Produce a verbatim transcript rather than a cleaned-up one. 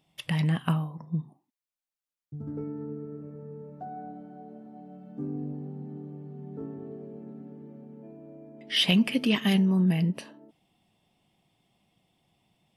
deine Augen. Schenke dir einen Moment,